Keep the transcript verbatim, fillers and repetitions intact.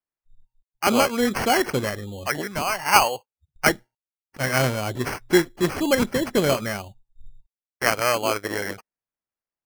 I'm what? not really excited for that anymore. Are you not? How? I, I, I don't know. I just there, there's so many things coming out now. Yeah, there are a lot of video games.